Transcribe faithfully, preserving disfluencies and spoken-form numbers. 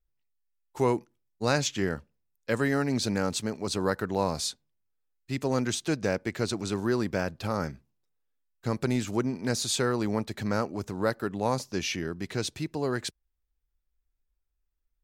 Quote, last year, every earnings announcement was a record loss. People understood that because it was a really bad time. Companies wouldn't necessarily want to come out with a record loss this year because people are expecting